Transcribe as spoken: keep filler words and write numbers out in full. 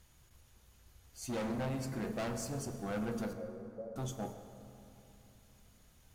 Si hay una discrepancia, se pueden rechazar los datos o